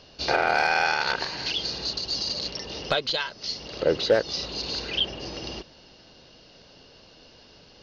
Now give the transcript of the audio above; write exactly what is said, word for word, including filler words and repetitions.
Uh, five shots. Five shots.